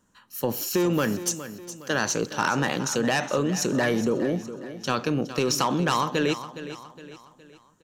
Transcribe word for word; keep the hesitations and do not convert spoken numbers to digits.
Fulfillment tức là sự thỏa mãn, sự đáp ứng, sự đầy đủ cho cái mục tiêu sống đó, cái lý